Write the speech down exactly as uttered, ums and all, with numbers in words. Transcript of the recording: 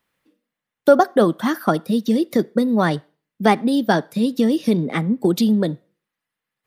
Tôi bắt đầu thoát khỏi thế giới thực bên ngoài và đi vào thế giới hình ảnh của riêng mình.